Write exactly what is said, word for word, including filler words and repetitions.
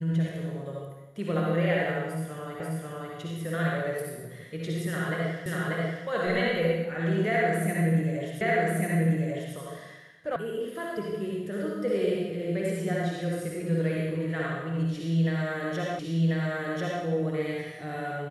In un certo modo, tipo la Corea che la mostrano mostrano eccezionale, Corea del Sud, eccezionale, eccezionale. Poi ovviamente all'interno è sempre diverso, è sempre diverso. Però il fatto è che tra tutti i paesi asiatici che ho seguito tra i quindi Cina, Cina, Giappone,